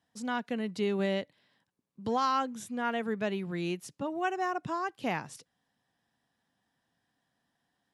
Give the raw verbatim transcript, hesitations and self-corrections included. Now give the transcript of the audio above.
It's not going to do it. Blogs, not everybody reads. But what about a podcast?